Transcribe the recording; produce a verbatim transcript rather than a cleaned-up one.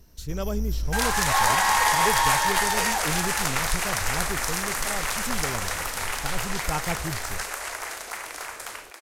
সেনাবাহিনীর সমালোচনা করে তাদের জাতীয়তাবাদী অনুভূতি না থাকা ভাড়াটে সৈন্য ছাড়া আর কিছুই বলা যায়। তারা শুধু টাকা খুঁজছে।